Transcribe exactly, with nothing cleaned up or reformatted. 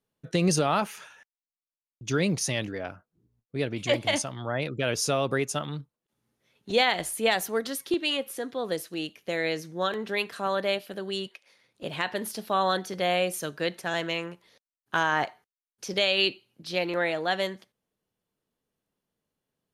things off. Drinks, Andrea. We got to be drinking something, right? We got to celebrate something. Yes, yes. We're just keeping it simple this week. There is one drink holiday for the week. It happens to fall on today, so good timing. Uh, today, January eleventh,